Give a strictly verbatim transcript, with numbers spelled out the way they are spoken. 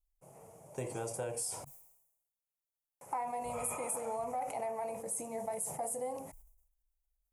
Thank you, Aztecs. Hi, my name is Paisley Wollenbrock, and I'm running for Senior Vice President.